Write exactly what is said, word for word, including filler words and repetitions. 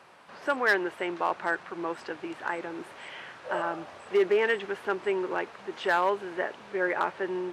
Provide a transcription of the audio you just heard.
somewhere in the same ballpark for most of these items. Um, the advantage with something like the gels is that very often